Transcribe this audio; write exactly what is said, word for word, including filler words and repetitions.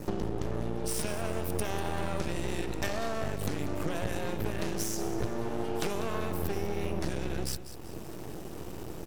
Self-doubt in every crevice. Your fingers